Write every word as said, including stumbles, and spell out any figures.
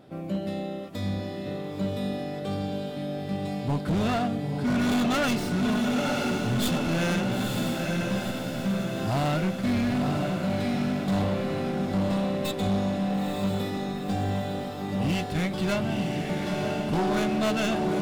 僕は車椅子をして歩くいい天気だね公園まで